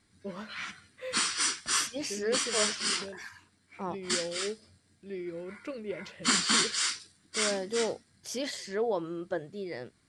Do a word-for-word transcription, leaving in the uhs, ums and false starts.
我其实说旅游、哦、旅游重点城市。对，就其实我们本地人